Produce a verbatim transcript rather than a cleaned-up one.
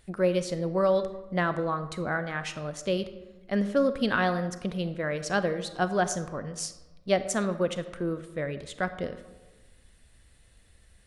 the greatest in the world, now belong to our national estate, and the Philippine Islands contain various others of less importance, yet some of which have proved very destructive.